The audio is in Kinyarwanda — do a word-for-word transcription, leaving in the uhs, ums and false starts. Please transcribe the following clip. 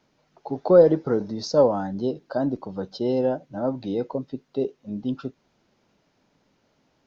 kuko yari producer wanjye kandi kuva kera nababwiye ko mfite indi nshuti